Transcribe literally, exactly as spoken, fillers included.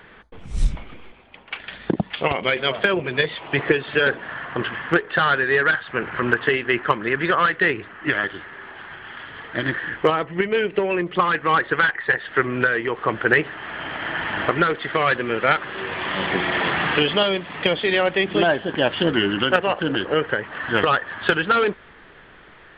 Alright mate, now I'm filming this because uh, I'm a bit tired of the harassment from the T V company. Have you got I D? Yeah, I do. Any? Right, I've removed all implied rights of access from uh, your company. I've notified them of that. Okay. There's no... Can I see the I D please? No, it's okay, I've shown you. You don't have to see me. Okay, yeah. Right, so there's no...